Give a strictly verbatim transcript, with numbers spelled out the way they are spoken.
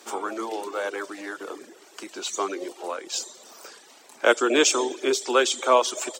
for renewal of that every year to keep this funding in place. After initial installation costs of